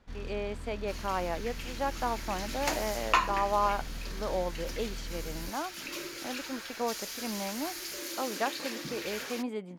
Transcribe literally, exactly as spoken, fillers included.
Eee, S G K'ya yatıracak. Daha sonra da eee, davalı olduğu ev işvereninden eee, bütün bu sigorta primlerini alacak. Tabii ki eee, temiz edici